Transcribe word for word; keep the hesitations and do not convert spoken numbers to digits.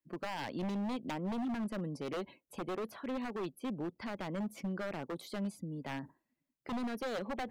부가 이민 및 난민 희망자 문제를 제대로 처리하고 있지 못하다는 증거라고 주장했습니다. 그는 어제 호바드